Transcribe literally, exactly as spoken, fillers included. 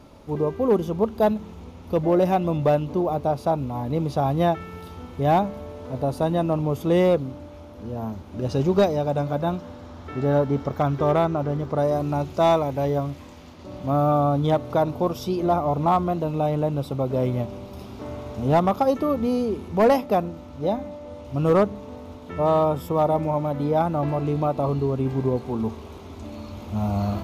dua ribu dua puluh disebutkan kebolehan membantu atasan. Nah, ini misalnya ya, atasannya non muslim. Ya, biasa juga ya kadang-kadang di, di perkantoran adanya perayaan Natal, ada yang menyiapkan kursi lah, ornamen dan lain-lain dan sebagainya. Ya, maka itu dibolehkan ya menurut uh, Suara Muhammadiyah nomor lima tahun dua ribu dua puluh. Nah,